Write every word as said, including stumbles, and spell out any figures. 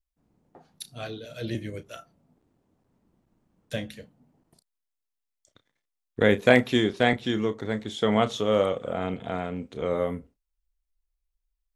I'll, I'll leave you with that. Thank you. Great, thank you, thank you, Luca, thank you so much, uh, and and um,